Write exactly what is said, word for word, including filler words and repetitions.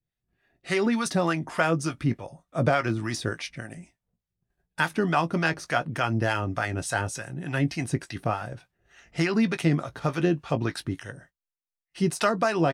Haley was telling crowds of people about his research journey. After Malcolm X got gunned down by an assassin in nineteen sixty-five, Haley became a coveted public speaker. He'd start by